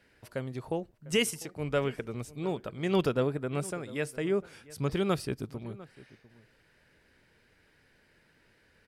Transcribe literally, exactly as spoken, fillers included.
в Comedy Hall. десять секунд до выхода на сцену, ну, там, минута до выхода на сцену. Я стою, смотрю на все это, думаю...